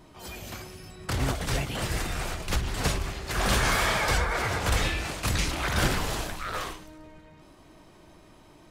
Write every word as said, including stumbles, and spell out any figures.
Not ready.